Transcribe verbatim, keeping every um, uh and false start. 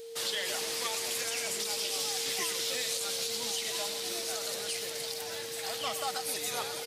No, sta da qui.